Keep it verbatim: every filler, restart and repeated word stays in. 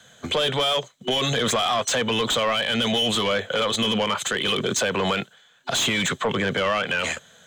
Played well, won. It was like, our oh, table looks all right. And then Wolves away. That was another one after it. You looked at the table and went, that's huge. We're probably going to be all right now. Yeah.